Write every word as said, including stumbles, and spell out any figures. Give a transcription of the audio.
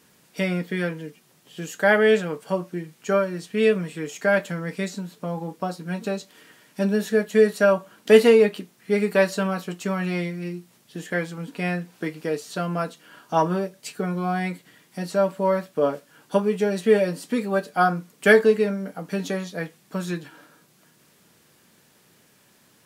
hitting three hundred subscribers. I hope you enjoyed this video. Make sure to subscribe, turn notifications, follow Bossy Princess, and don't subscribe to it. So basically, thank you guys so much for two hundred eighty subscribers once again. Thank you guys so much. Um, we'll keep on going and so forth. But hope you enjoyed this video. And speaking of which, um, Drake League and Pinterest, I posted